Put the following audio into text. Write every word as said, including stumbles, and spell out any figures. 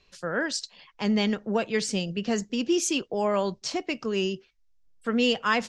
first and then what you're seeing, because B P C oral typically, for me, I